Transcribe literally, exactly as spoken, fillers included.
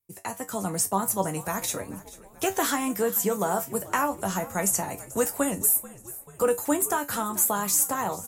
With ethical and responsible manufacturing. Get the high-end goods you'll love without the high price tag with Quince. Go to quince dot com slash style